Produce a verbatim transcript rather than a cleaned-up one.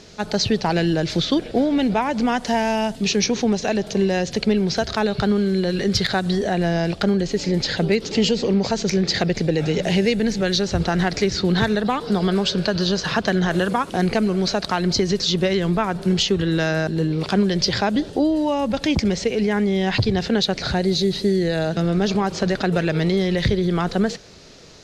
التصويت على الفصول، ومن بعد معناتها باش نشوفوا مسألة استكمال المصادقة على القانون الانتخابي، على القانون الأساسي للانتخابات في الجزء المخصص للانتخابات البلدية. هذه بالنسبة للجلسة نتاع نهار الثلاث ونهار الأربعاء، نورمالمون باش تمتد الجلسة حتى لنهار الأربعاء، نكملوا المصادقة على الامتيازات الجبائية ومن بعد نمشيو للقانون الانتخابي. وبقية المسائل يعني حكينا في النشاط الخارجي، في مجموعة الصداقة البرلمانية إلى آخره معناتها.